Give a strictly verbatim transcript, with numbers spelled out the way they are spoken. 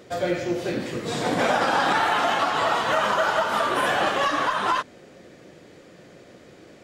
Spatial features.